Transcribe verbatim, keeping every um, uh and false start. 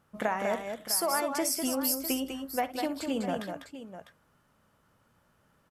dryer, so I just use the vacuum cleaner.